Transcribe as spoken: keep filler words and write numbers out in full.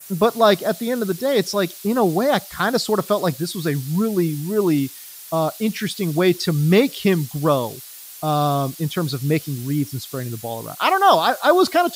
But like at the end of the day, it's like, in a way, I kind of sort of felt like this was a really, really uh, interesting way to make him grow um, in terms of making reads and spreading the ball around. I don't know. I, I was kind of